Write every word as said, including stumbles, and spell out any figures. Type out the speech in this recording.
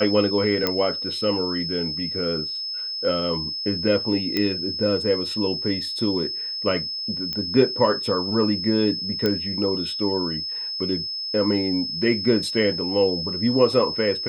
want to go ahead and watch the summary then, because um, it definitely is. It does have a slow pace to it. Like the, the good parts are really good because you know the story. But if I mean, they good standalone. But if you want something fast